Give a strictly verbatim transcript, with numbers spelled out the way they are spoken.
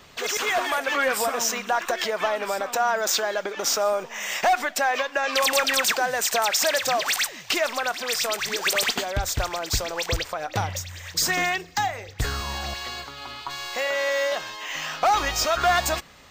Yeah, man, the brave want to see Doctor K-Vine, man, a Taurus Riley, big the sound. Every time you don't know more music and let's talk, set it up. Cave man, I feel sound for you without fear, Rasta man, son, I'm about to fire axe. Sing, hey, hey, oh, it's so bad to